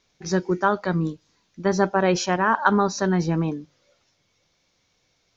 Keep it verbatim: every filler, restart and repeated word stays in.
executar el camí, desapareixerà amb el sanejament.